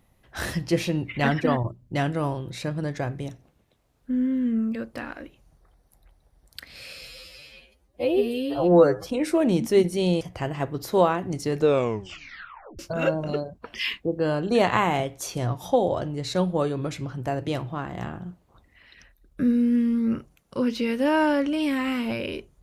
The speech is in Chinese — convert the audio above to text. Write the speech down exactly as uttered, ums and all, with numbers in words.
就是两种两种身份的转变。嗯，有道理。哎，诶，我听说你最近谈的还不错啊，你觉得，呃，这个恋爱前后，你的生活有没有什么很大的变化呀？嗯，我觉得恋爱